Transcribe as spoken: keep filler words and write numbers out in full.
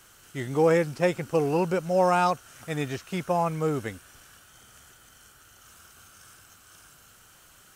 You can go ahead and take and put a little bit more out and then just keep on moving.